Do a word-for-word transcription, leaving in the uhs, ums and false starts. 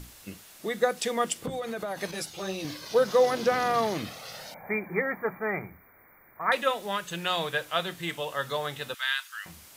We've got too much poo in the back of this plane. We're going down. See, here's the thing. I don't want to know that other people are going to the bathroom.